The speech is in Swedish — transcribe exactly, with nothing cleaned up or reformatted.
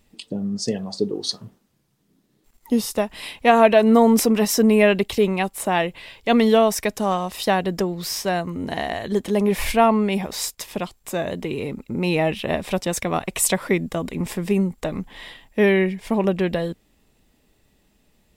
den senaste dosen. Just det. Jag hörde någon som resonerade kring att så här, ja men jag ska ta fjärde dosen eh, lite längre fram i höst för att eh, det är mer eh, för att jag ska vara extra skyddad inför vintern. Hur förhåller du dig?